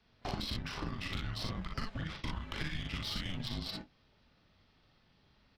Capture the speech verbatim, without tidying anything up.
with some trenches, and every third page it seems as